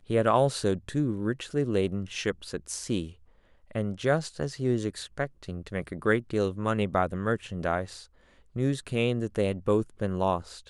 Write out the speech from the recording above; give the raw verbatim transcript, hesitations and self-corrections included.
He had also two richly laden ships at sea, and just as he was expecting to make a great deal of money by the merchandise, news came that they had both been lost.